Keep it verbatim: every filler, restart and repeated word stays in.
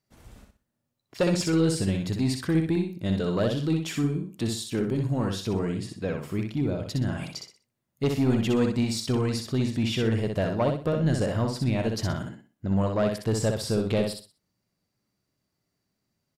Thanks for listening to these creepy and allegedly true, disturbing horror stories that'll freak you out tonight. If you enjoyed these stories, please be sure to hit that like button as it helps me out a ton. The more likes this episode gets,